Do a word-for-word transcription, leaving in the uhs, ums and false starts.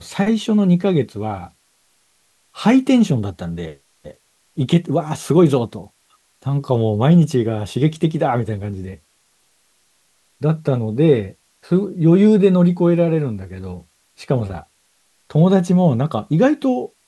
最初のにかげつは、ハイテンションだったんで、いけ、うわあ、すごいぞと。なんかもう毎日が刺激的だみたいな感じで。だったので、す余裕で乗り越えられるんだけど、しかもさ、友達もなんか意外と